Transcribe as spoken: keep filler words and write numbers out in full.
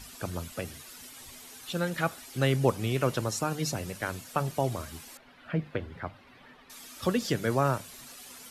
กำลังเป็นฉะนั้นครับในบทนี้เราจะมาสร้างนิสัยในการตั้งเป้าหมายให้เป็นครับเขาได้เขียนไว้ว่า